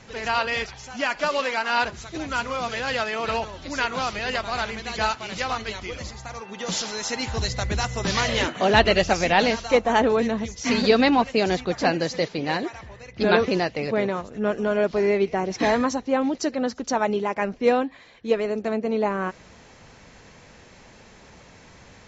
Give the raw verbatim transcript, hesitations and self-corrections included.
Perales y acabo de ganar una nueva medalla de oro, una nueva medalla paralímpica y ya van veintidós. Estar orgullosos de ser hijo de esta pedazo de maña. Hola Teresa Perales. ¿Qué tal? Buenas. Si yo me emociono escuchando este final, no imagínate. Lo, bueno, no, no lo he podido evitar. Es que además hacía mucho que no escuchaba ni la canción y evidentemente ni la...